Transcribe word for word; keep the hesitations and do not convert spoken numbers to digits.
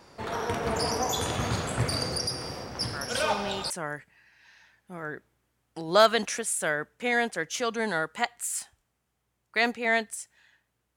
Our soulmates, our, our love interests, our parents, our children, our pets, grandparents.